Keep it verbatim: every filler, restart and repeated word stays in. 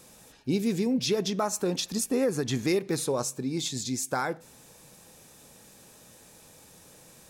E vivi um dia de bastante tristeza, de ver pessoas tristes, de estar